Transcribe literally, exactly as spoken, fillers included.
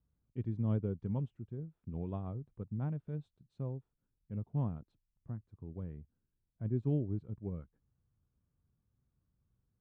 It is neither demonstrative nor loud, but manifests itself in a quiet, practical way, and is always at work.